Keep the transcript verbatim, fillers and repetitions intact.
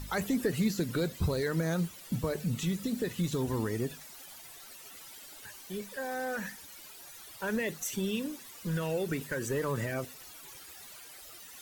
I think that he's a good player, man. But do you think that he's overrated? Uh, on that team, no, because they don't have